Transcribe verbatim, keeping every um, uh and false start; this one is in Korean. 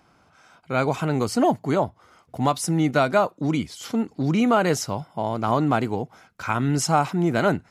라고 하는 것은 없고요. 고맙습니다가 우리, 순 우리말에서 어, 나온 말이고 감사합니다는